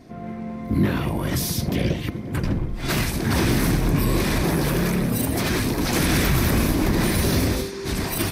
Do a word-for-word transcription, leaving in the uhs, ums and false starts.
No escape.